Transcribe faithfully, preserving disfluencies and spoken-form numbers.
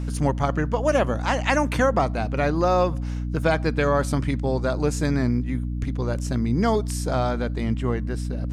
it's more popular, but whatever. I, I don't care about that, but I love the fact that there are some people that listen and you people that send me notes uh, that they enjoyed this episode.